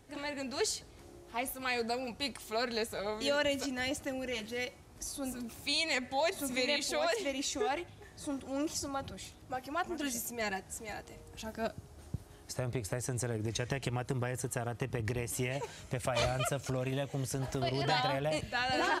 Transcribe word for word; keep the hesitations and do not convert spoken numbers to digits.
Când merg în duș, hai să mai udăm un pic florile să... E o regina, este un rege. Sunt, sunt fine, poți, sunt verișori. Fine, poți, verișori. Sunt unchi, sunt mătuși. M-a chemat într-o zi să-mi arate, să-mi arate. Așa că... Stai un pic, stai să înțeleg. Deci te-a chemat în baie să-ți arate pe gresie, pe faianță, florile, cum sunt rude da, între ele? Da, da, da.